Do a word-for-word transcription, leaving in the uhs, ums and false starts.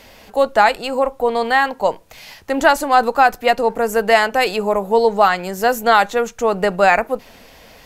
та Ігор Кононенко. Тим часом адвокат п'ятого президента Ігор Голованін зазначив, що ДБР